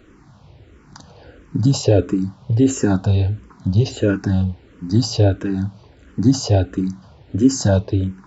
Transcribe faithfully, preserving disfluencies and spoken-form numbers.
Десятый, десятое, десятое, десятое, десятый, десятый.